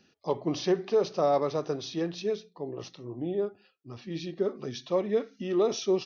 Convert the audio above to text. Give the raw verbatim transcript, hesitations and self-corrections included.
El concepte estava basat en ciències com l'astronomia, la física, la història i la sociologia.